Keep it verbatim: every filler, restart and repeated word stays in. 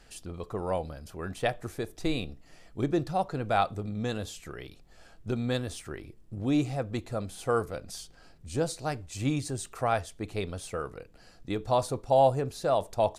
The book of Romans. We're in chapter fifteen. We've been talking about the ministry. The ministry. We have become servants, just like Jesus Christ became a servant. The Apostle Paul himself talks